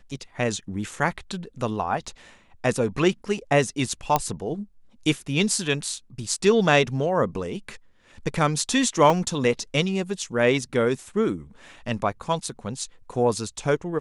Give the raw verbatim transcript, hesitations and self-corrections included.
it has refracted the light as obliquely as is possible, if the incidence be still made more oblique, becomes too strong to let any of its rays go through, and by consequence causes total